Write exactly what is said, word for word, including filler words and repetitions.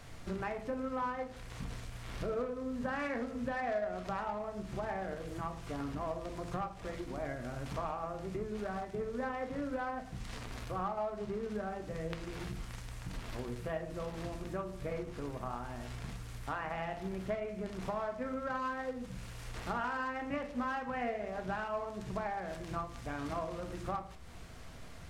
The matron lights, who's there, who's there, bow and swear, knock down all of my crop everywhere. Fa-de-doo-ri-doo-ri-doo-ri, fa-de-doo-ri-day. Oh, he says, old woman, don't gaze so high. I had an occasion for to rise. I missed my way, as thou and swear, knock down all of the crops